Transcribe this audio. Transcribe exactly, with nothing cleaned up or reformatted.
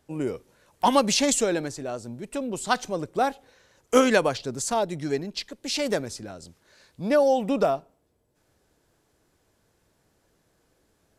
oluyor. Ama bir şey söylemesi lazım. Bütün bu saçmalıklar öyle başladı. Sadi Güven'in çıkıp bir şey demesi lazım. Ne oldu da